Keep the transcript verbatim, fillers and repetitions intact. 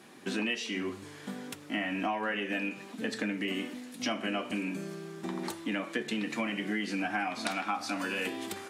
there's an issue, and already then it's going to be jumping up in, you know, fifteen to twenty degrees in the house on a hot summer day.